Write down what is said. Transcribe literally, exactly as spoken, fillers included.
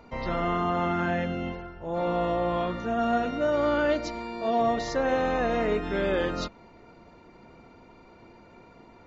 time. All the light of sacred